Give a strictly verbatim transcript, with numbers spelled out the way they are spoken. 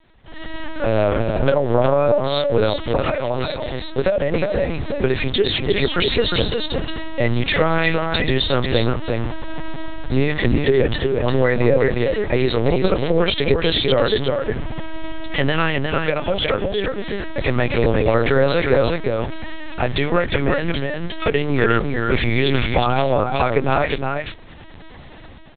uh, metal rods, without without anything. But if you just if you're persistent and you try to do something, you can do it one way or the other. I use a little bit of force to get this started, and then I and then I got a holster. I can make it a little larger as I go. I do recommend putting your if you're using a file or a pocket knife.